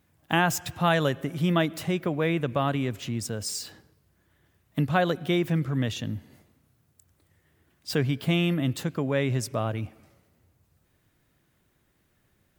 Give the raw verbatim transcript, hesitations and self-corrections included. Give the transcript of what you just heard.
asked Pilate that he might take away the body of Jesus, and Pilate gave him permission. So he came and took away his body.